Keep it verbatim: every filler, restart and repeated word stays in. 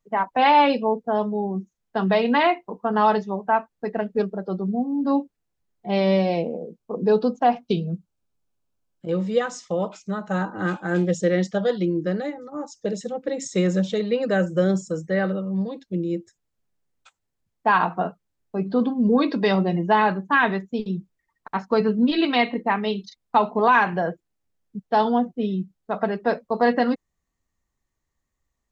a pé e voltamos também, né? Quando na hora de voltar foi tranquilo para todo mundo. É, deu tudo certinho. Eu vi as fotos, né, tá? A, a aniversariante estava linda, né? Nossa, parecia uma princesa. Achei linda as danças dela, estava muito bonito. Tava. Foi tudo muito bem organizado, sabe? Assim, as coisas milimetricamente calculadas. Então, assim, ficou parecendo